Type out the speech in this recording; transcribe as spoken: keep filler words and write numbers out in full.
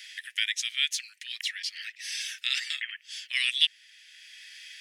acrobatics. I've heard some reports recently. Uh, all right, love.